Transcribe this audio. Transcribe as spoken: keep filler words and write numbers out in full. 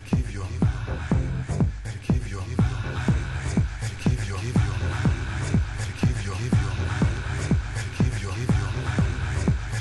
Give your mind, better give your mind, better give your give your mind, better give your give your mind, better give your give your mind.